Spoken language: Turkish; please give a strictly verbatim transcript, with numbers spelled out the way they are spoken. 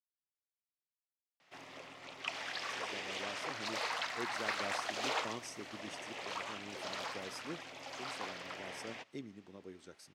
Hani egzersizlik, dansla birleştirip onun hikayesini konuşmadan varsa eminim buna bayılacaksın.